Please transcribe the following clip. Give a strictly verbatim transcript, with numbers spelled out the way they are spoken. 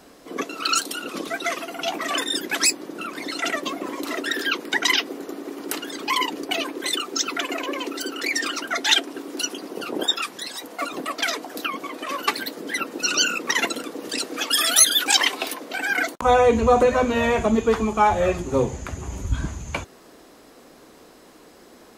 Okay, nagbabalik kami. Kami po yung kumakain. Go.